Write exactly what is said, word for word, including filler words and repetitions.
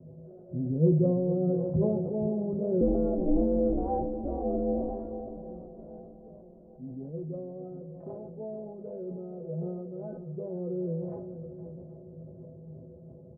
مرحمت داره